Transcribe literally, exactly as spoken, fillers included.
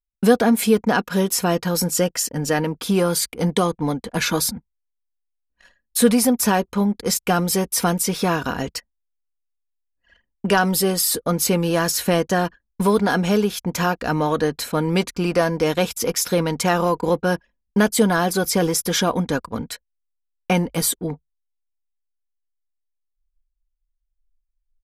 wird am vierten April zweitausendsechs in seinem Kiosk in Dortmund erschossen. Zu diesem Zeitpunkt ist Gamze zwanzig Jahre alt. Gamzes und Semihas Väter wurden am helllichten Tag ermordet von Mitgliedern der rechtsextremen Terrorgruppe Nationalsozialistischer Untergrund, N S U.